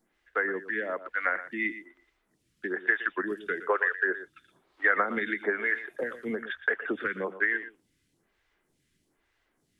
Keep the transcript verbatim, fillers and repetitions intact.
στα οποία από την αρχή οι υπηρεσίες του Υπουργείου Εξωτερικών, οι οποίες, για να είμαι ειλικρινής, έχουν εξουθενωθεί